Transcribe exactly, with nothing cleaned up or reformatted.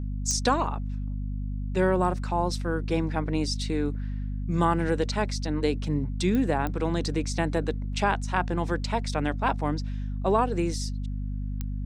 stop. There are a lot of calls for game companies to monitor the text, and they can do that, but only to the extent that the chats happen over text on their platforms. A lot of these